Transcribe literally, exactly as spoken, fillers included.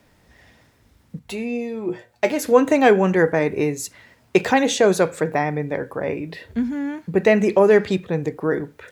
Do you... I guess one thing I wonder about is it kind of shows up for them in their grade. Mm-hmm. But then the other people in the group,